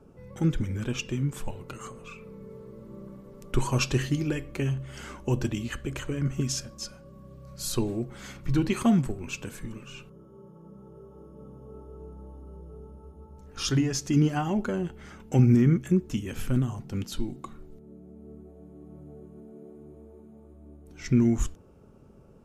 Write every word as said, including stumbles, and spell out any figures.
und meiner Stimme folgen kannst. Du kannst dich einlegen oder dich bequem hinsetzen, so wie du dich am wohlsten fühlst. Schließ deine Augen und nimm einen tiefen Atemzug. Schnuff